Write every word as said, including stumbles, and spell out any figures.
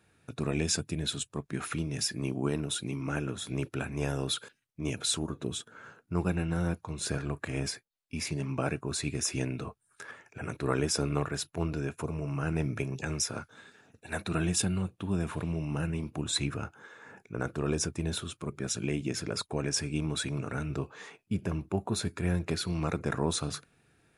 La naturaleza tiene sus propios fines, ni buenos, ni malos, ni planeados, ni absurdos. No gana nada con ser lo que es, y sin embargo sigue siendo. La naturaleza no responde de forma humana en venganza. La naturaleza no actúa de forma humana impulsiva. La naturaleza tiene sus propias leyes, las cuales seguimos ignorando, y tampoco se crean que es un mar de rosas,